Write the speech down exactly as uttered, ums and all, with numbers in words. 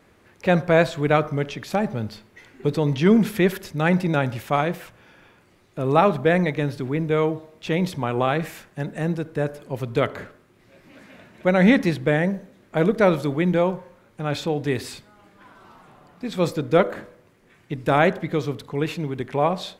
can pass without much excitement. But on June fifth, nineteen ninety-five, a loud bang against the window changed my life and ended that of a duck. When I heard this bang, I looked out of the window and I saw this. This was the duck. It died because of the collision with the glass,